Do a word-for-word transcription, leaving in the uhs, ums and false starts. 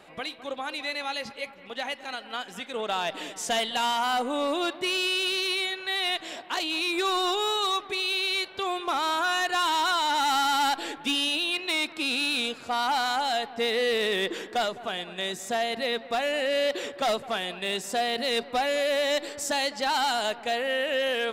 बड़ी कुर्बानी देने वाले एक मुजाहिद का ना जिक्र हो रहा है, सलाहुद्दीन अय्यूबी तुम्हारा दीन की खातिर कफन सर पर कफन सर पर सजा कर